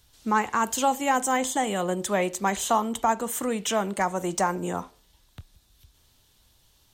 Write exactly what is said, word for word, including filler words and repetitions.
Mae adroddiadau lleol yn dweud mai llond bag o ffrwydron gafodd ei danio.